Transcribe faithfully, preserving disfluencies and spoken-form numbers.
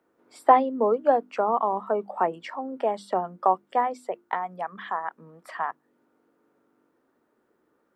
細妹約左我去葵涌嘅上角街食晏飲下午茶